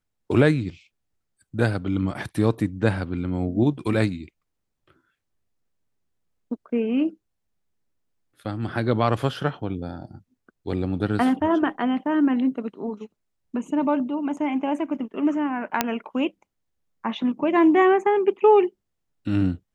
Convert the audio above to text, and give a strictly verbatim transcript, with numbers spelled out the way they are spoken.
قليل. الذهب اللي م- احتياطي الذهب اللي موجود قليل. اوكي. فاهم حاجة؟ بعرف اشرح ولا ولا مدرس انا فلوس؟ فاهمه انا فاهمه اللي انت بتقوله. بس انا برضو مثلا، انت مثلا كنت بتقول مثلا على على الكويت، عشان الكويت عندها مثلا بترول. امم